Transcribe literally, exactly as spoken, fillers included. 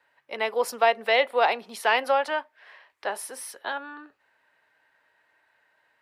in der großen, weiten Welt, wo er eigentlich nicht sein sollte. Das ist, ähm...